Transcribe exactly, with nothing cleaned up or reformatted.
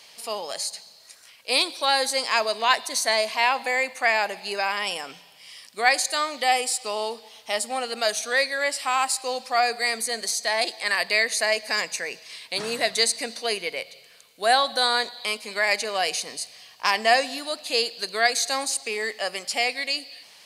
fullest. In closing, I would like to say how very proud of you I am. Greystone Day School has one of the most rigorous high school programs in the state, and I dare say country, and you have just completed it. Well done and congratulations. I know you will keep the Greystone spirit of integrity,